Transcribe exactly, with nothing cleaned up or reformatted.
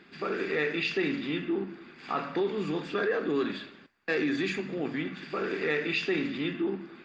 é, estendido a todos os outros vereadores. É, existe um convite é, estendido